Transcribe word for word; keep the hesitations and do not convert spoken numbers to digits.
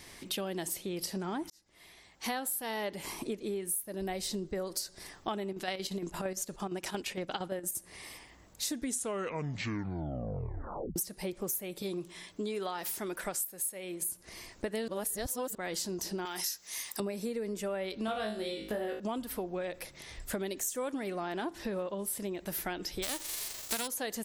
join us here tonight. How sad it is that a nation built on an invasion imposed upon the country of others should be so ungenerous to people seeking new life from across the seas. But there's a celebration tonight, and we're here to enjoy not only the wonderful work from an extraordinary lineup who are all sitting at the front here, but also to